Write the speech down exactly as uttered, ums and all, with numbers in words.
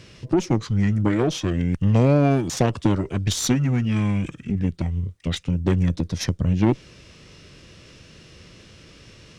Просто, в общем, я не боялся. И... Но фактор обесценивания или там то, что да нет, это все пройдет,